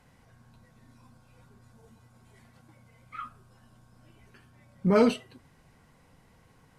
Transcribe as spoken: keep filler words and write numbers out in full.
Most